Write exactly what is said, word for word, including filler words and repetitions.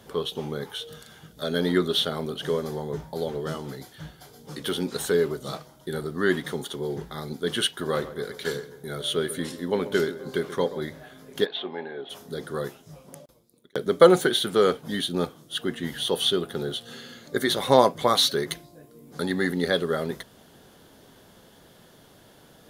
personal mix, and any other sound that's going along along around me, it doesn't interfere with that. You know, they're really comfortable and they're just great bit of kit. You know, so if you, you want to do it and do it properly, get some in-ears, they're great. Okay, the benefits of uh, using the Squidgy soft silicone is, if it's a hard plastic and you're moving your head around it,